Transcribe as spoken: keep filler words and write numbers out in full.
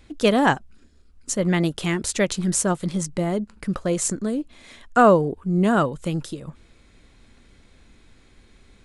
"Get up," said Manicamp, stretching himself in his bed complacently. "Oh, no, thank you."